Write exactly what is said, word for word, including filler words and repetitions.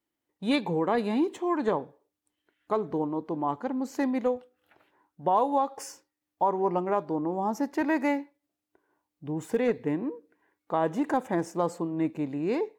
ये घोड़ा यहीं छोड़ जाओ, कल दोनों तुम आकर मुझसे मिलो। बाऊ अक्स और वो लंगड़ा दोनों वहां से चले गए। दूसरे दिन काजी का फैसला सुनने के लिए